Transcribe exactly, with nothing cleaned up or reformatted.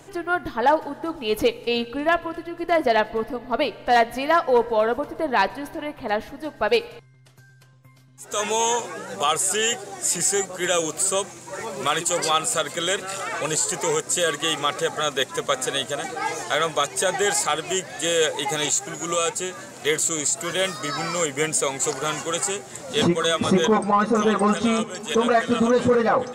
জন্য ঢালাও উদ্যোগ নিয়েছে। এই ক্রীড়া প্রতিযোগিতায় যারা প্রথম হবে তারা জেলা ও পরবর্তীতে রাজ্য স্তরে খেলার সুযোগ পাবে। তম বার্ষিক শিশু ক্রীড়া উৎসব মানিকচক ওয়ান সার্কেলের অনুষ্ঠিত হচ্ছে আর কি। এই মাঠে আপনারা দেখতে পাচ্ছেন এইখানে একদম বাচ্চাদের সার্বিক যে এখানে স্কুলগুলো আছে দেড়শো স্টুডেন্ট বিভিন্ন ইভেন্টসে অংশগ্রহণ করেছে। এরপরে আমাদের